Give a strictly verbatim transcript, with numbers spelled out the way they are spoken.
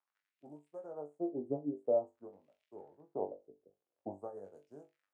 Uluslararası Uzay İstasyonuna doğru yol açıldı. Uzay aracı